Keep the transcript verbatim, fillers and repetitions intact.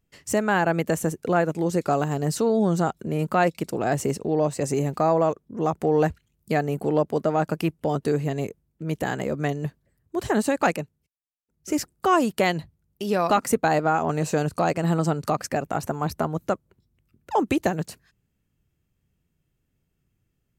se määrä, mitä sä laitat lusikalle hänen suuhunsa, niin kaikki tulee siis ulos ja siihen kaulalapulle. Ja niin kuin lopulta vaikka kippo on tyhjä, niin mitään ei ole mennyt. Mutta hän söi kaiken. Siis kaiken. Joo. Kaksi päivää on jo syönyt kaiken. Hän on saanut kaksi kertaa sitä maistaa, mutta on pitänyt.